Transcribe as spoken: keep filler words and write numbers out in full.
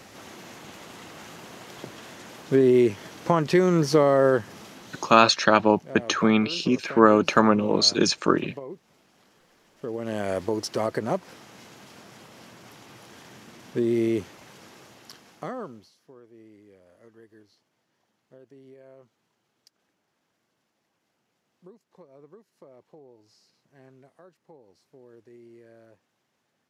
The pontoons are... Class travel between Heathrow terminals is free. For when a boat's docking up. The arms for the uh, outriggers are the uh, roof, uh, the roof uh, poles and arch poles for the uh,